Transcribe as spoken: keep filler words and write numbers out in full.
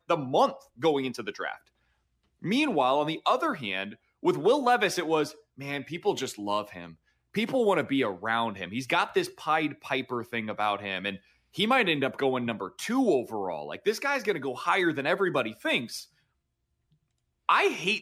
the month going into the draft. Meanwhile, on the other hand, with Will Levis, it was, man, people just love him. People want to be around him. He's got this Pied Piper thing about him, and he might end up going number two overall. Like, this guy's going to go higher than everybody thinks. I hate